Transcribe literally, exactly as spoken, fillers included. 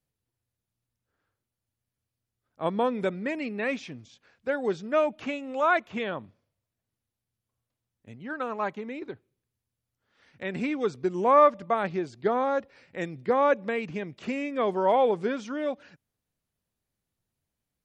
Among the many nations, there was no king like him. And you're not like him either. And he was beloved by his God, and God made him king over all of Israel.